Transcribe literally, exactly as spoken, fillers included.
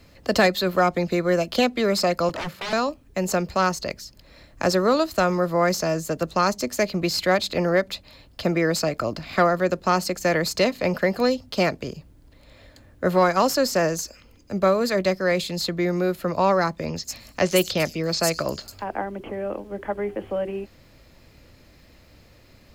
The types of wrapping paper that can't be recycled are foil and some plastics. As a rule of thumb, Ravoy says that the plastics that can be stretched and ripped can be recycled. However, the plastics that are stiff and crinkly can't be. Ravoy also says bows or decorations should be removed from all wrappings as they can't be recycled. At our material recovery facility,